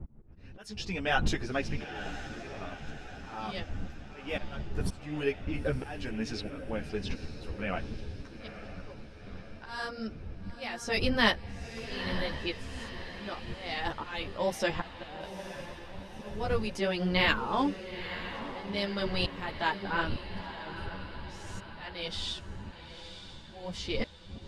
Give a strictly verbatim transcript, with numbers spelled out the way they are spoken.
That's an interesting amount too, because it makes me go, um, yeah. Yeah, that's, you would imagine this is where Flint's from. But anyway. Yeah, cool. Um, yeah, so in that scene, and then it's not there, I also had the, what are we doing now? And then when we had that um, Spanish warship,